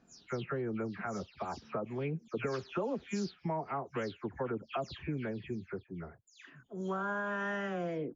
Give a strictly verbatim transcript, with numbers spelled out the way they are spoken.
Transylvania then kind of stopped suddenly, but there were still a few small outbreaks reported up to nineteen fifty-nine. What?